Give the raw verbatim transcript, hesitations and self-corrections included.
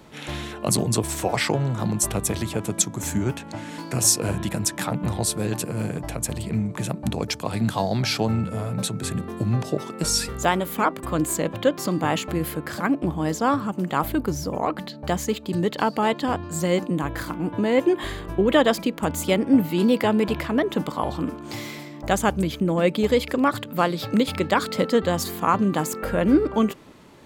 Also unsere Forschungen haben uns tatsächlich ja dazu geführt, dass äh, die ganze Krankenhauswelt äh, tatsächlich im gesamten deutschsprachigen Raum schon äh, so ein bisschen im Umbruch ist. Seine Farbkonzepte, zum Beispiel für Krankenhäuser, haben dafür gesorgt, dass sich die Mitarbeiter seltener krank melden oder dass die Patienten weniger Medikamente brauchen. Das hat mich neugierig gemacht, weil ich nicht gedacht hätte, dass Farben das können und